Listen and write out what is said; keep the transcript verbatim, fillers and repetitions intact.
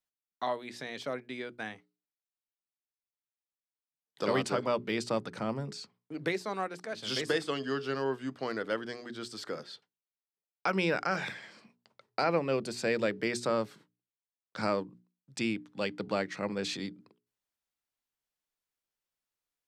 Are we saying, shorty, do your thing? Are we talking about based off the comments? Based on our discussion. Just based, based on your general viewpoint of everything we just discussed. I mean, I I don't know what to say, like, based off how deep, like, the black trauma that she...